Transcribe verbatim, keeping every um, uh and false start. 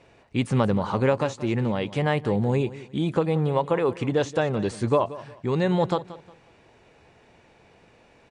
いつまでもはぐらかしているのはいけないと思い、いい加減に別れを切り出したいのですが、よねんもたっ